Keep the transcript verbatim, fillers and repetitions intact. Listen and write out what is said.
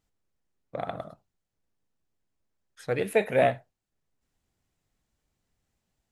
ف... فدي الفكرة يعني.